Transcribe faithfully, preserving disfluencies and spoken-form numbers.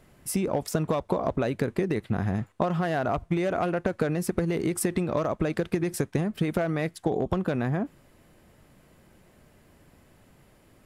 इसी ऑप्शन को आपको अप्लाई करके देखना है। और हाँ यार, आप क्लियर ऑल डाटा करने से पहले एक सेटिंग और अप्लाई करके देख सकते हैं। फ्री फायर मैक्स को ओपन करना है